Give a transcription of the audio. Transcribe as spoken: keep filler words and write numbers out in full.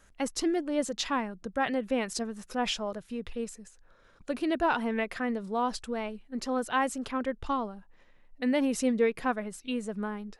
As timidly as a child, the Breton advanced over the threshold a few paces, looking about him in a kind of lost way until his eyes encountered Paula, and then he seemed to recover his ease of mind.